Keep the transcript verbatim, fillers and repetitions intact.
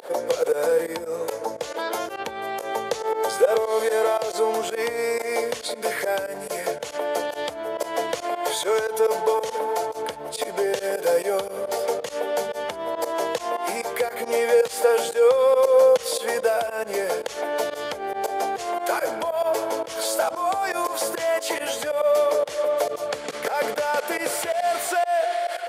подарил. Здоровье, разум, жизнь, дыхание, все это Бог тебе дает. И как невеста ждет свидания, так Бог с тобою встречи ждет. Когда ты сердце